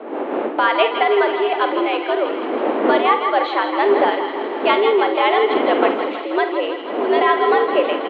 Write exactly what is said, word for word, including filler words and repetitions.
बालेट्टनमध्ये अभिनय करून बऱ्याच वर्षांनंतर त्यांनी मल्याळम चित्रपटसृष्टीमध्ये पुनरागमन केले.